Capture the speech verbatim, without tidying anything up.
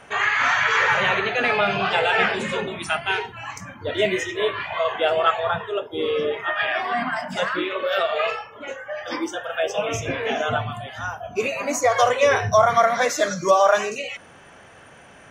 Kayak ini kan emang jalannya khusus untuk wisata. Jadi yang di sini uh, biar orang-orang tuh lebih apa ya, lebih well, lebih bisa berfashion di sini karena ramah fashion. Ini inisiatornya orang-orang fashion, dua orang ini